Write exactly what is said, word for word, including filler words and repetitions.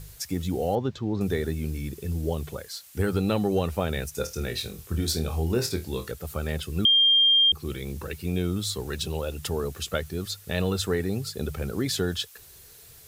This gives you all the tools and data you need in one place. They're the number one finance destination, producing a holistic look at the financial news, including breaking news, original editorial perspectives, analyst ratings, independent research,